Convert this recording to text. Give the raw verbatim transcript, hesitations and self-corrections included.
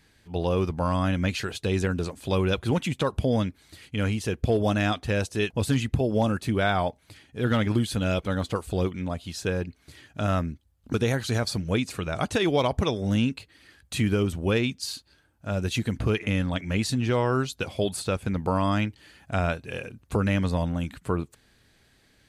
below the brine and make sure it stays there and doesn't float up. Because once you start pulling, you know, he said pull one out, test it. Well, as soon as you pull one or two out, they're going to loosen up. They're going to start floating, like he said. Um, but they actually have some weights for that. I'll tell you what, I'll put a link to those weights uh, that you can put in like mason jars that hold stuff in the brine uh, for an Amazon link for